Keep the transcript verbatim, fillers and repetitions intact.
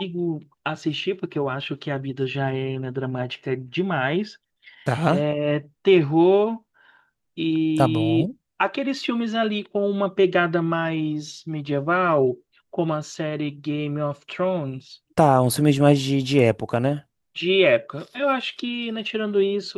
consigo assistir, porque eu acho que a vida já é, né, dramática demais. Tá, É terror tá e bom. aqueles filmes ali com uma pegada mais medieval, como a série Game of Thrones, Tá, uns filmes mais de, de época, né? de época. Eu acho que, né, tirando isso,